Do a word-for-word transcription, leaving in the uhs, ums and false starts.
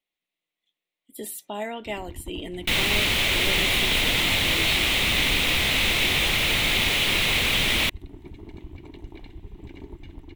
It's a spiral galaxy in the corner of the Little Caesar constellation.